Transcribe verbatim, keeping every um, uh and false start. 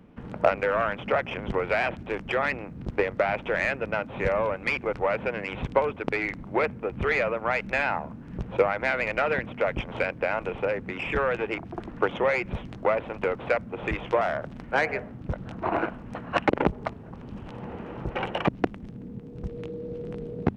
under our instructions, was asked to join the ambassador and the nuncio and meet with Wesson, and he's supposed to be with the three of them right now. So I'm having another instruction sent down to say be sure that he persuades Wesson to accept the ceasefire. Thank you.